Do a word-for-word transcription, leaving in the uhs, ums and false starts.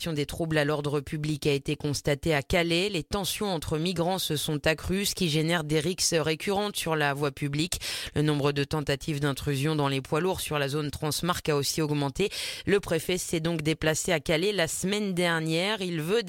Des troubles à l'ordre public a été constatée à Calais. Les tensions entre migrants se sont accrues, ce qui génère des rixes récurrentes sur la voie publique. Le nombre de tentatives d'intrusion dans les poids lourds sur la zone Transmarc a aussi augmenté. Le préfet s'est donc déplacé à Calais la semaine dernière. Il veut